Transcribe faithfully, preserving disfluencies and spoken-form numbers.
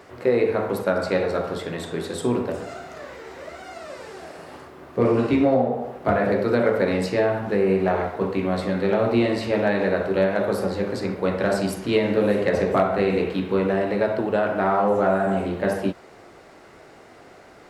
que ajustarse a las actuaciones que hoy se surtan. Por último, para efectos de referencia de la continuación de la audiencia, la delegatura deja constancia que se encuentra asistiéndola y que hace parte del equipo de la delegatura la abogada Nelly Castillo.